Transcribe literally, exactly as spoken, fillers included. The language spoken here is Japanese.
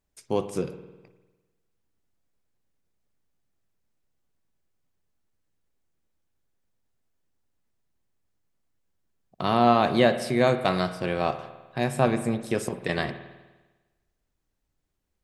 スポーツ。ああ、いや、違うかな、それは。速さは別に気をそってない。